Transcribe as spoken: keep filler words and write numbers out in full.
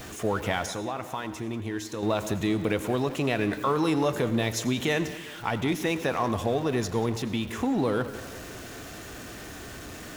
forecast. So a lot of fine tuning here still left to do, but if we're looking at an early look of next weekend, I do think that on the whole it is going to be cooler